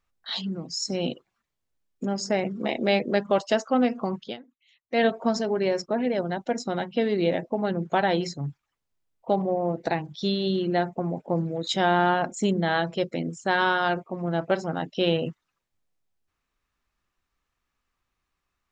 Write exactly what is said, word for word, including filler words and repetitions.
Ay, no sé, no sé, me, me, me corchas con el con quién, pero con seguridad escogería una persona que viviera como en un paraíso, como tranquila, como con mucha, sin nada que pensar, como una persona que,